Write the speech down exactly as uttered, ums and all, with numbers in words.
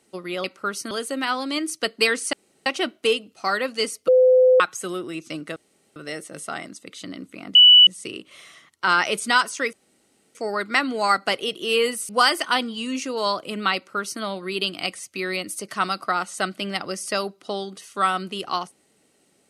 real personalism elements, but there's such a big part of this book. Absolutely think of this as science fiction and fantasy. Uh, it's not straightforward memoir, but it is was unusual in my personal reading experience to come across something that was so pulled from the author.